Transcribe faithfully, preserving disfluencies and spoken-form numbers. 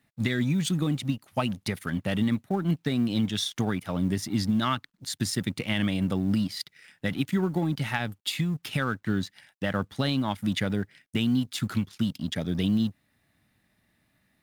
they're usually going to be quite different. That an important thing in just storytelling, this is not specific to anime in the least, that if you were going to have two characters that are playing off of each other, they need to complete each other. They need